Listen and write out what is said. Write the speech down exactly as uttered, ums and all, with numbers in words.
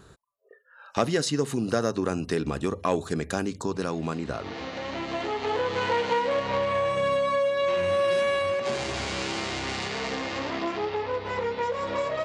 había sido fundada durante el mayor auge mecánico de la humanidad.